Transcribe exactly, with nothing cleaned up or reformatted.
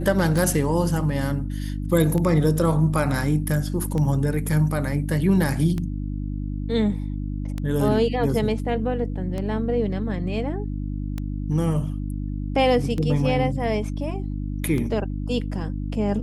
me dan gaseosa, me dan, por ahí un compañero de trabajo empanaditas, uf, como son de ricas empanaditas y un ají, Mm. pero Oiga, usted me delicioso. está alborotando el hambre de una manera, No, pero no sí te me quisiera, imagino. ¿sabes qué? ¿Qué? Tortica, qué